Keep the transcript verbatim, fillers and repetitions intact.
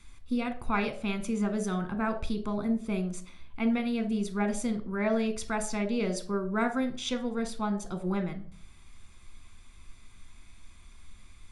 He had quiet fancies of his own about people and things, and many of these reticent, rarely expressed ideas were reverent, chivalrous ones of women.